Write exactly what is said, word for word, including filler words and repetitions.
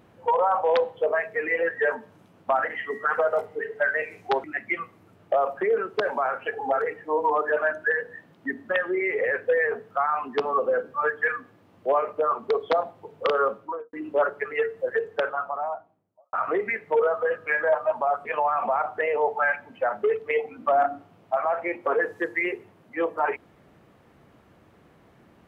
थोड़ा बहुत समय के लिए जब बारिश रुका था तब कुछ करने की कोशिश, लेकिन फिर से बारिश बारिश शुरू हो जाने से जितने भी ऐसे काम जो रेस्टोरेशन वर्कर जो सब पूरे दिन भर के लिए स्थगित करना पड़ा। अभी भी थोड़ा देर पहले हमें बात की, वहाँ बात नहीं हो पाया, कुछ अपडेट नहीं मिल पाया। हालांकि परिस्थिति जो